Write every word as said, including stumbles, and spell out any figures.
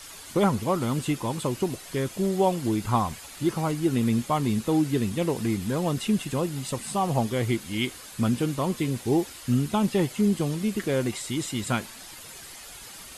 舉行咗兩次廣受矚目嘅孤汪會談，以及喺二零零八年到二零一六年兩岸簽署咗二十三項嘅協議。民進黨政府唔單止係尊重呢啲嘅歷史事實。